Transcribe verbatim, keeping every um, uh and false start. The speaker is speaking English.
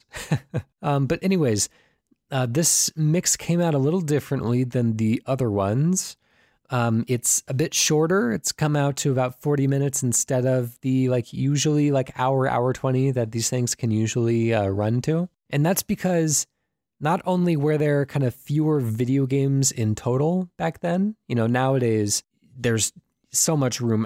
um, but anyways, uh, this mix came out a little differently than the other ones. Um, it's a bit shorter. It's come out to about forty minutes instead of the like usually like hour, hour twenty that these things can usually uh, run to. And that's because not only were there kind of fewer video games in total back then, you know, nowadays there's so much room